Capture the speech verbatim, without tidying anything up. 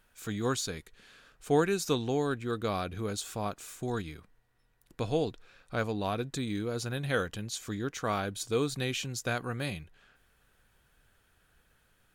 for your sake, for it is the Lord your God who has fought for you. Behold, I have allotted to you as an inheritance for your tribes those nations that remain,